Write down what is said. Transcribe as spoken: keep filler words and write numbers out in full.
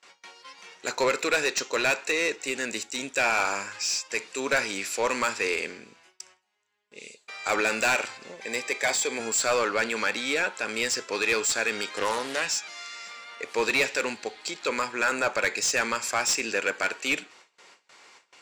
Las coberturas de chocolate tienen distintas texturas y formas de eh, ablandar, ¿no? En este caso hemos usado el baño María, también se podría usar en microondas. Eh, podría estar un poquito más blanda para que sea más fácil de repartir.